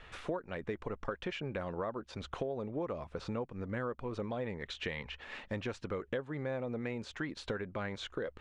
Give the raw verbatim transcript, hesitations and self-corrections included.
fortnight, they put a partition down Robertson's coal and wood office and opened the Mariposa Mining Exchange, and just about every man on the main street started buying scrip.